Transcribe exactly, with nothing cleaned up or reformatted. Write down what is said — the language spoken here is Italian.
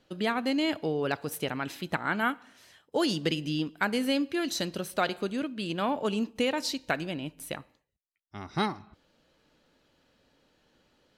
Biadene o la Costiera Amalfitana, o ibridi, ad esempio il centro storico di Urbino o l'intera città di Venezia. Ah.